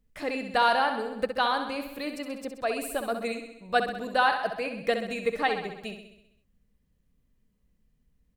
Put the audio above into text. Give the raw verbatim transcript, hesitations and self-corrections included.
ਖ਼ਰੀਦਦਾਰਾਂ ਨੂੰ ਦੁਕਾਨ ਦੇ ਫਰਿੱਜ ਵਿੱਚ ਪਈ ਸਮੱਗਰੀ ਬਦਬੂਦਾਰ ਅਤੇ ਗੰਦੀ ਦਿਖਾਈ ਦਿੱਤੀ।